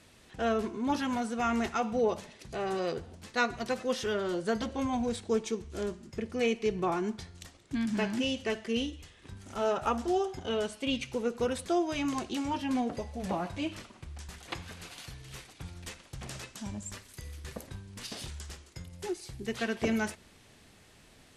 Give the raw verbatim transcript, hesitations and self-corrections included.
Можемо з вами або так, також за допомогою скотчу приклеїти бант, угу. такий, такий, або стрічку використовуємо і можемо упакувати. Зараз. Ось декоративна